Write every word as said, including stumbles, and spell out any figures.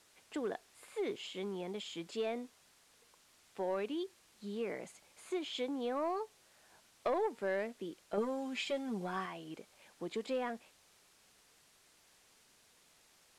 住了四十年的时间。Forty years， 四十年哦。Over the ocean wide， 我就这样